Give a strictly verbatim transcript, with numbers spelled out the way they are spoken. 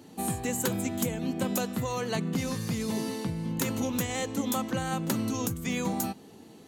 T'es sorti qu'aime, t'as pas de folle, la gueule, t'es promets tout ma plan pour toute vie.